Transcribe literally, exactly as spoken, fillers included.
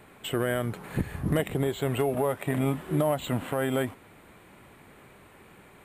around, mechanisms all working nice and freely.